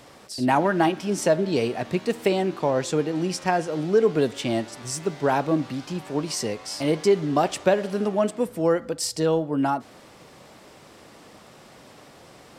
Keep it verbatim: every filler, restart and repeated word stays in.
And now we're nineteen seventy-eight. I picked a fan car so it at least has a little bit of chance. This is the Brabham B T forty-six, and it did much better than the ones before it, but still we're not